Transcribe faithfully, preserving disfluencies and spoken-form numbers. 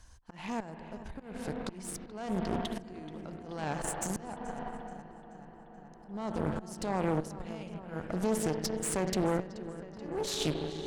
I had a perfectly splendid view of the last step. The mother, whose daughter was paying her a visit, said to her, "I wish you